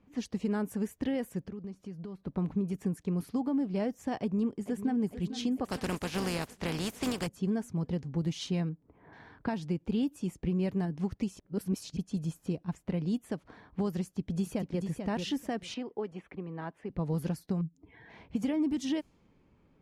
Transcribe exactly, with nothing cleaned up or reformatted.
что финансовый стресс и трудности с доступом к медицинским услугам являются одним из основных причин, по которым пожилые австралийцы негативно смотрят в будущее. Каждый третий из примерно две тысячи пятидесяти австралийцев в возрасте пятьдесят лет и старше сообщил о дискриминации по возрасту. Федеральный бюджет